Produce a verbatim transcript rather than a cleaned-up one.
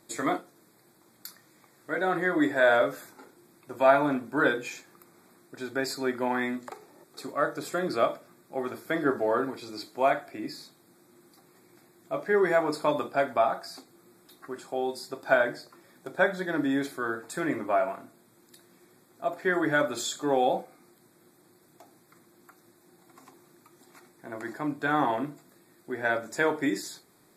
instrument. Right down here we have the violin bridge, which is basically going to arc the strings up over the fingerboard, which is this black piece. Up here we have what's called the peg box, which holds the pegs. The pegs are going to be used for tuning the violin. Up here we have the scroll, and if we come down we have the tailpiece,